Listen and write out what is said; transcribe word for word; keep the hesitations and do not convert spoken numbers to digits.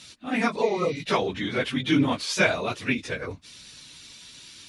I have already told you that we do not sell at retail.